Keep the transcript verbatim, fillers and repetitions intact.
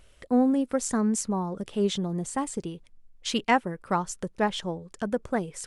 Only for some small occasional necessity she ever crossed the threshold of the place